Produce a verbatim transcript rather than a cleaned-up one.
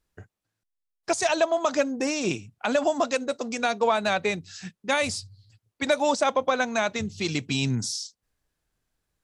Kasi alam mo maganda eh. Alam mo maganda itong ginagawa natin. Guys, pinag-uusapan pa lang natin Philippines.